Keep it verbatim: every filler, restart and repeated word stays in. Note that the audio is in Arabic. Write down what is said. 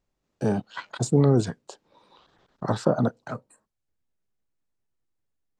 آه، حاسس ان انا زهقت. عارفه انا.